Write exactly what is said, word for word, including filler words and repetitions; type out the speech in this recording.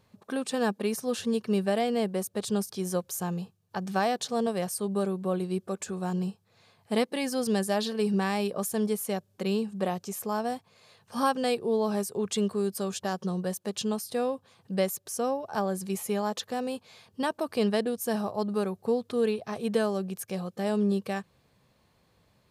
obklúčená príslušníkmi verejnej bezpečnosti so psami a dvaja členovia súboru boli vypočúvaní. Reprízu sme zažili v máji osemdesiattri v Bratislave, v hlavnej úlohe s účinkujúcou štátnou bezpečnosťou, bez psov, ale s vysielačkami, na pokyn vedúceho odboru kultúry a ideologického tajomníka